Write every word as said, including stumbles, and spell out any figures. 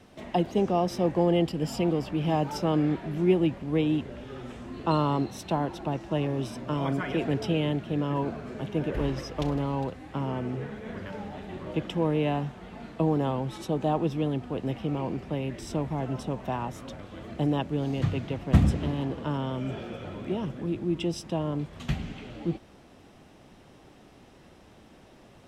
I think also going into the singles, we had some really great um, starts by players. Um, Caitlin Tan came out, I think it was oh and oh. Um, Victoria, oh and oh. So that was really important. They came out and played so hard and so fast, and that really made a big difference. And um, yeah, we, we just... Um,